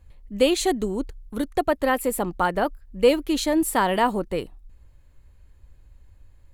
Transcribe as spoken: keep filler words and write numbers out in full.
देशदूत वृत्तपत्राचे संपादक देवकिशन सारडा होते.